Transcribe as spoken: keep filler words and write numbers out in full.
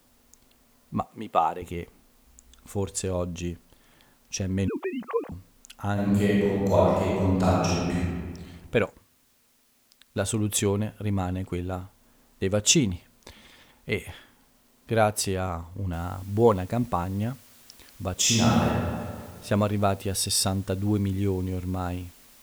Ma mi pare che forse oggi c'è meno pericolo, anche con qualche contagio in più. Però la soluzione rimane quella dei vaccini e grazie a una buona campagna vaccinale siamo arrivati a sessantadue milioni ormai